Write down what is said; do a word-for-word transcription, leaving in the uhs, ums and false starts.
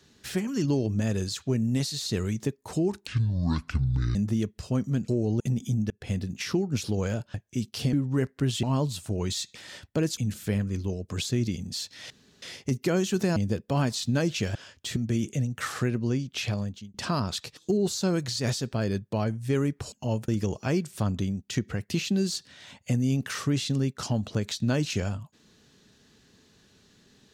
family law matters when necessary, the court can recommend the appointment of an independent children's lawyer. It can represent the child's voice, but it's in family law proceedings. It goes without saying that by its nature to be an incredibly challenging task, also exacerbated by very poor of legal aid funding to practitioners and the increasingly complex nature